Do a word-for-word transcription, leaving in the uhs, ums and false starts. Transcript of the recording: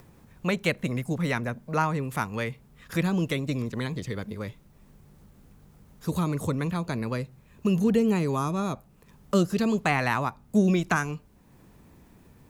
ไม่เก็ตสิ่งที่กูพยายามจะเล่าให้มึงฟังเว้ยคือถ้ามึงเก่งจริงมึงจะไม่นั่งเฉยๆแบบนี้เว้ยคือความเป็นคนแม่งเท่ากันนะเว้ยมึงพูดได้ไงวะว่าแบบเออคือถ้ามึงแปลแล้วอ่ะกูมีตังค์